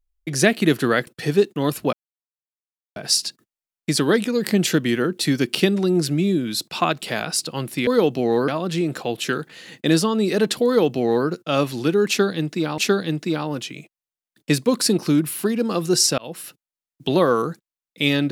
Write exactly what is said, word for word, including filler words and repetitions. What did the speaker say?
Executive Direct Pivot Northwest. He's a regular contributor to the Kindling's Muse podcast on the editorial board, Theology and Culture, and is on the editorial board of Literature and Theology. His books include Freedom of the Self, Blur, and